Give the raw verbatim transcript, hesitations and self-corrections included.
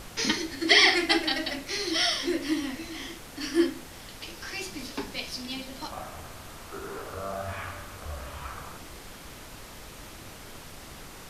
Crispy bits from the end of the pot.